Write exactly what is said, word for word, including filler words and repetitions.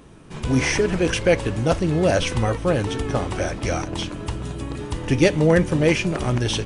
We should have expected nothing less from our friends at Compact Yachts. To get more information on this